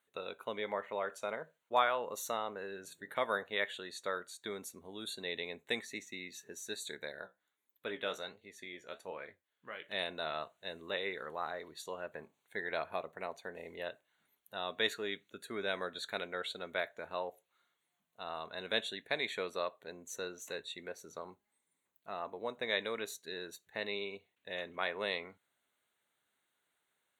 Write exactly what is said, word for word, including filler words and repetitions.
the Columbia Martial Arts Center. While Assam is recovering, he actually starts doing some hallucinating and thinks he sees his sister there, but he doesn't. He sees a toy. Right. And uh, and Lei or Lai, we still haven't figured out how to pronounce her name yet. Uh, basically, the two of them are just kind of nursing him back to health. Um, and eventually Penny shows up and says that she misses him. Uh, but one thing I noticed is Penny and Mai Ling,